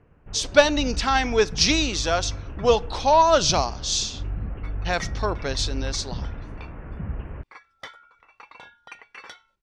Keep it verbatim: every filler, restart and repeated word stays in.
Spending time with Jesus will cause us to have purpose in this life.